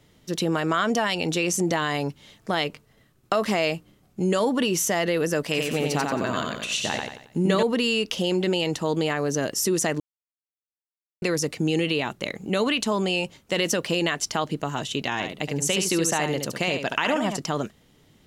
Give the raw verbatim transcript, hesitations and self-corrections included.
Between my mom dying and Jason dying, like, okay, nobody said it was okay, okay for me to talk, talk about my mom after she died. Nobody no. came to me and told me I was a suicide. There was a community out there. Nobody told me that it's okay not to tell people how she died. I can, I can say, say suicide and it's okay, okay but I don't have to tell them.